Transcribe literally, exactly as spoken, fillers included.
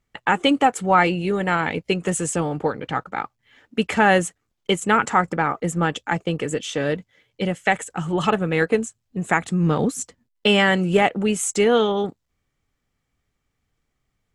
I think that's why you and I think this is so important to talk about, because it's not talked about as much, I think, as it should. It affects a lot of Americans, in fact, most. And yet we still